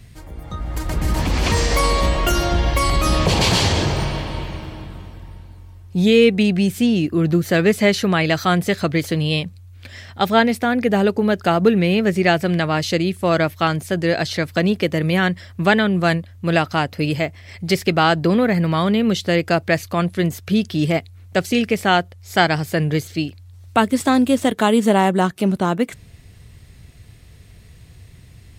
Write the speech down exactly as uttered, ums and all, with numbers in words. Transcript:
ये BBC Urdu service है। शुमाइला खान से खबरें सुनिए। अफगानिस्तान के दारुल-हुकूमत काबुल में वज़ीर-ए-आज़म नवाज शरीफ और अफगान सदर अशरफ गनी के दरमियान वन ऑन वन मुलाकात हुई है, जिसके बाद दोनों रहनुमाओं ने मुश्तरका प्रेस कॉन्फ्रेंस भी की है। तफसील के साथ सारा हसन रिजवी। पाकिस्तान के सरकारी ज़राए इब्लाग के मुताबिक